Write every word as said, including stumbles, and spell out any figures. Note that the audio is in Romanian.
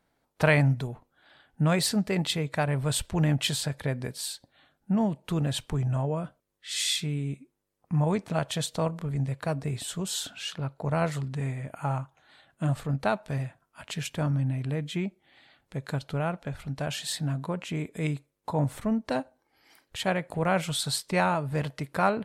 trendul. Noi suntem cei care vă spunem ce să credeți. Nu tu ne spui nouă. Și mă uit la acest orb vindecat de Iisus și la curajul de a înfrunta pe acești oameni ai legii, pe cărturari, pe fruntași și sinagogii, îi confruntă și are curajul să stea vertical